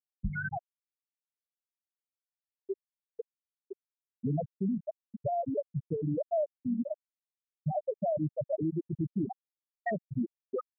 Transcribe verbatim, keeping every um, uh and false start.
Ninafikiri katika ya historia ya Kenya, na katika tafakari kupitia